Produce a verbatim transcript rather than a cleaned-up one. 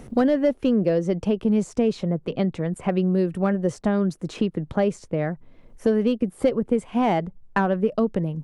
One of the Fingos had taken his station at the entrance, having moved one of the stones the chief had placed there, so that he could sit with his head out of the opening.